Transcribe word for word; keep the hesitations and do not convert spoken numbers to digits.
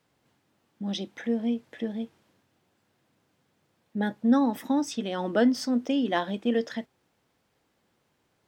Moi, j'ai pleuré, pleuré. Maintenant, en France, il est en bonne santé, il a arrêté le traitement.